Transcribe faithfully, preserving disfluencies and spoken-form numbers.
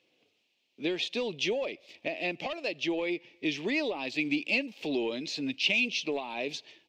There's still joy. And part of that joy is realizing the influence and the changed lives